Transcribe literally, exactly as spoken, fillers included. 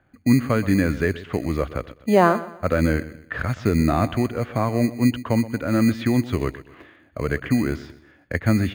Unfall, den er selbst verursacht hat. Ja. Hat eine krasse Nahtoderfahrung und kommt mit einer Mission zurück. Aber der Clou ist, er kann sich